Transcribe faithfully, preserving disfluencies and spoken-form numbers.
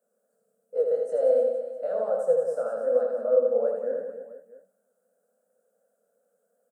If it's a analog synthesizer like a Moog Voyager,